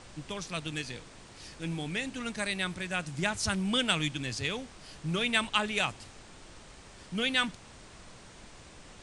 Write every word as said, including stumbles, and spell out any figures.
întors la Dumnezeu. În momentul în care ne-am predat viața în mâna lui Dumnezeu, noi ne-am aliat. Noi ne-am